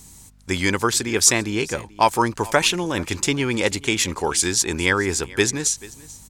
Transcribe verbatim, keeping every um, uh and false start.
The University of San Diego, offering professional and continuing education courses in the areas of business,